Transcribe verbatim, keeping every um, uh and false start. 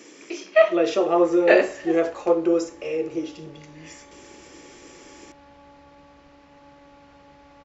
Like shophouses, you have condos and H D Bs.